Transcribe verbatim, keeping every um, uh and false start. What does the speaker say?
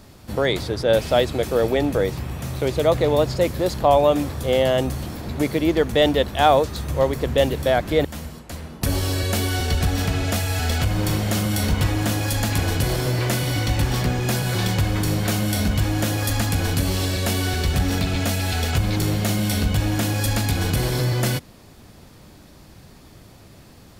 brace as a seismic or a wind brace. So we said, okay, well, let's take this column and we could either bend it out or we could bend it back in.